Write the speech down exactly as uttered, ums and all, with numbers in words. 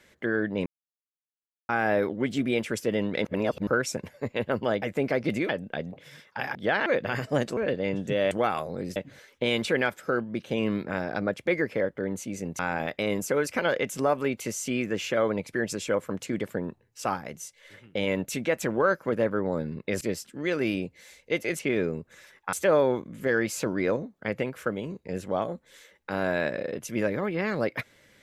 named, uh, would you be interested in, in meeting up in person? And I'm like, I think I could do it. I'd, I, yeah, let's do it. And, uh, well, it was, and sure enough, Herb became uh, a much bigger character in season two. Uh, and so it's kind of, it's lovely to see the show and experience the show from two different sides. Mm-hmm. And to get to work with everyone is just really, it, it's you. Uh, still very surreal, I think, for me as well. Uh, to be like, oh yeah, like,